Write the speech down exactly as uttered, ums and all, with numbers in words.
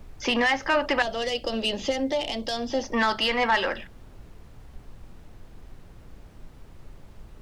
Si no es cautivadora y convincente, entonces no tiene valor.